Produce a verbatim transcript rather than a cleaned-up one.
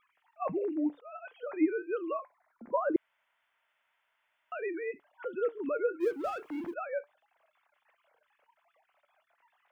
ابو موسیٰ اشعری رضی اللہ بخاری میں حضرت عمر رضی اللہ کی ہدایت